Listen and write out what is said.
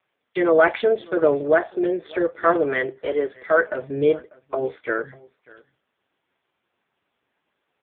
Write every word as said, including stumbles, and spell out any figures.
In elections for the Westminster Parliament, it is part of Mid Ulster.